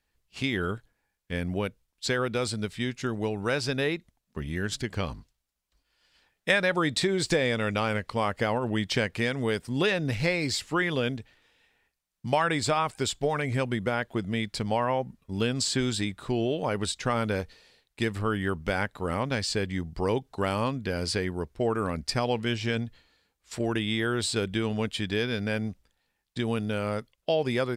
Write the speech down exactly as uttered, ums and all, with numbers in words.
here, and what Sarah does in the future will resonate for years to come. And every Tuesday in our nine o'clock hour, we check in with Lynn Hayes Freeland. Marty's off this morning. He'll be back with me tomorrow. Lynn Susie Cool. I was trying to give her your background. I said you broke ground as a reporter on television, forty years uh, doing what you did, and then doing uh, all the other